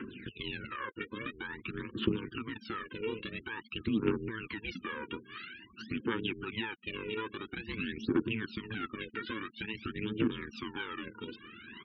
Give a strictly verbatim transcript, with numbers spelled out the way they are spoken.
Le banche non sono attraversate volte di basket o banche di Stato. Stipaggi pagati nella presidenza di un'assemblea con il tesoro azionista di maggioranza Varico.